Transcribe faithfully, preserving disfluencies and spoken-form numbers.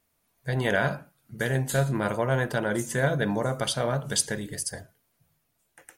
Gainera, berentzat margolanetan aritzea denbora pasa bat besterik ez zen.